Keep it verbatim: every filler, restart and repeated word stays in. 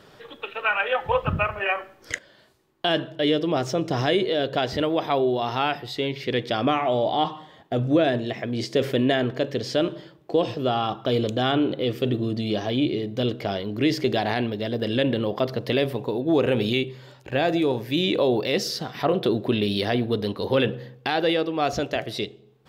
isku tashadaan ayaan ku dardaarmayaan aad ayaad u mahadsan tahay kaasina waxa uu ahaa Xuseen Shire Jaamac oo ah abwaan la xamiista fanaan ka tirsan kooxda qayladaan ee fadhigoodu yahay dalka Ingiriiska gaar ahaan magaalada London oo qadka telefoonka ugu waramayay Radio V O S xarunta uu ku leeyahay wadanka Holland aad ayaad u mahadsan tahay Xuseen